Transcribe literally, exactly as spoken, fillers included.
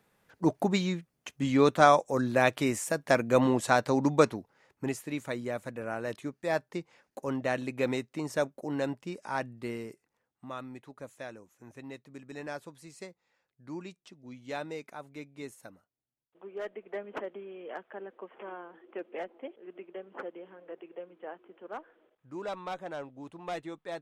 Dhukkubi biyyoota ollaa keessatti argamuu isaa ta'uu dubbatu. Ministirii Fayyaa Federaalaa Itiyoophiyaatti qondaalli gameettiin sabquunnamtii aadde Maammituu Kaffaaloo Finfinneetti bilbilaan haasofsiise. Duulichi guyyaa meeqaaf geggeessama? Guyyaa digdamii sadii akka lakkoofsa Itiyoophiyaatti digdamii sadii hanga digdamii ja'aatti tura. Duula ammaa kanaan guutummaa Itiyoophiyaatti